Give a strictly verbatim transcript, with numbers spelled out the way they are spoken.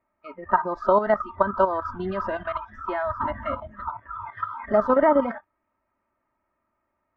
eh, de estas dos obras y cuántos niños se ven beneficiados en este, en este contexto. Las obras de la